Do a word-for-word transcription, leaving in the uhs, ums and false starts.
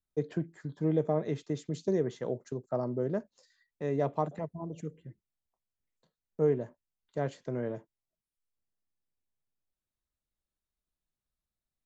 e, Türk kültürüyle falan eşleşmiştir ya bir şey, okçuluk falan böyle. E, yaparken falan da çok iyi. Öyle. Gerçekten öyle.